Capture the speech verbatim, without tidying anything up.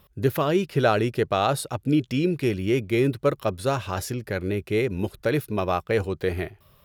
دفاعی کھلاڑی کے پاس اپنی ٹیم کے لیے گیند پر قبضہ حاصل کرنے کے مختلف مواقع ہوتے ہیں۔